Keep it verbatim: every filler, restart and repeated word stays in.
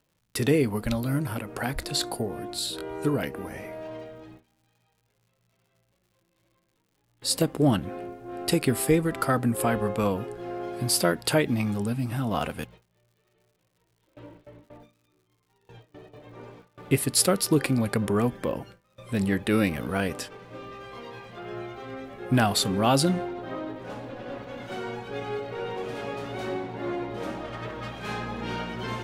Today we're going to learn how to practice chords the right way. Step one. Take your favorite carbon fiber bow and start tightening the living hell out of it. If it starts looking like a Baroque bow, then you're doing it right. Now some rosin,